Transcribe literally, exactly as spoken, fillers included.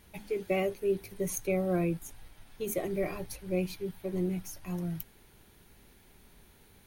Reacted badly to the steroids. He's under observation for the next hour.